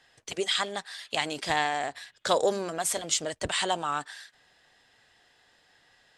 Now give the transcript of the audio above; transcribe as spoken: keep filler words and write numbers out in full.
مرتبين حالنا يعني ك كأم مثلًا مش مرتبة حالها مع